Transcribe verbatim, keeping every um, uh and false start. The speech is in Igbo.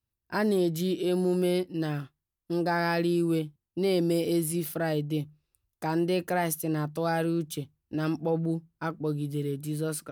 A na-eji emume na ngagharị iwe na-eme ezi Fraịde ka Ndị Kraịst na-atụgharị uche na mkpọgbu akpọgidere Jizọs Kraịst.